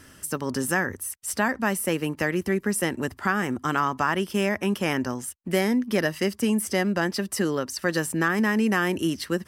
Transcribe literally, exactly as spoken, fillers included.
desserts. Start by saving thirty-three percent with Prime on all body care and candles. Then get a fifteen-stem bunch of tulips for just nine ninety-nine each with